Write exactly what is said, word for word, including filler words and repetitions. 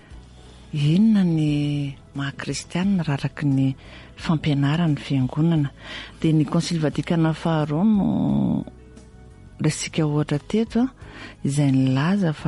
Inona ny maha-kristianina raha araky ny fampianarany fiangonana. Dia ny Konsily Vatikana faharoa no resika ohatra teto izay nilaza fa